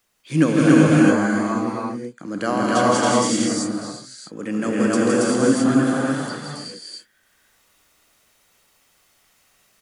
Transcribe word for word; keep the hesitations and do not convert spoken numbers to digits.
You know what I'm doing. I'm a dog. I wouldn't know what to do.